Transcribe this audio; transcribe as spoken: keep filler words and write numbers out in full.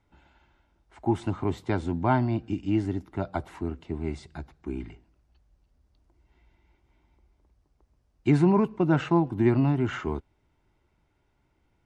вкусно хрустя зубами и изредка отфыркиваясь от пыли. Изумруд подошел к дверной решетке.